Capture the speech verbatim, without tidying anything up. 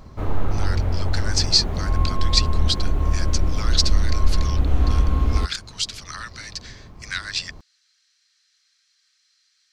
naar locaties waar de productiekosten het laagst waren. Vooral de lage kosten van arbeid in Azië.